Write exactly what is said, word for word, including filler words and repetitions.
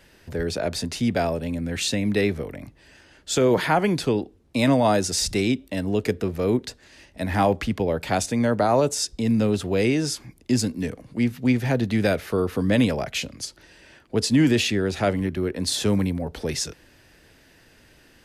There's absentee balloting, and there's same-day voting. So having to analyze a state and look at the vote and how people are casting their ballots in those ways isn't new. We've we've had to do that for, for many elections. What's new this year is having to do it in so many more places.